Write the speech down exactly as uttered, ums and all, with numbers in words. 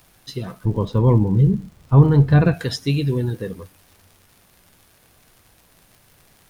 renunciar en qualsevol moment a un encàrrec que estigui duent a terme.